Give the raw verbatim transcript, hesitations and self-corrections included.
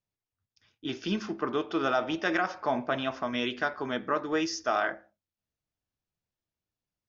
Il film fu prodotto dalla Vitagraph Company of America come Broadway Star.